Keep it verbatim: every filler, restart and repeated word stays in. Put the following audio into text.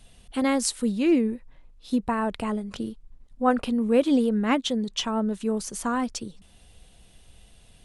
And as for you," he bowed gallantly, "one can readily imagine the charm of your society."